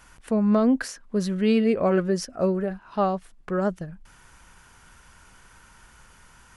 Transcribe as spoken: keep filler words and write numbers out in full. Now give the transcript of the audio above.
for Monks was really Oliver's older half-brother.